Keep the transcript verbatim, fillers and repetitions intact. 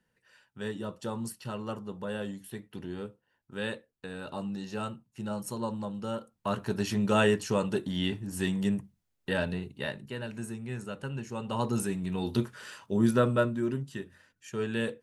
Ve yapacağımız karlar da bayağı yüksek duruyor. Ve e, anlayacağın finansal anlamda arkadaşın gayet şu anda iyi, zengin. Yani yani genelde zenginiz zaten de şu an daha da zengin olduk. O yüzden ben diyorum ki şöyle